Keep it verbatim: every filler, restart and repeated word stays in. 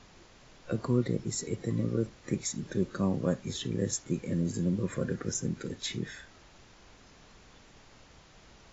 A goal that is attainable takes into account what is realistic and reasonable for the person to achieve.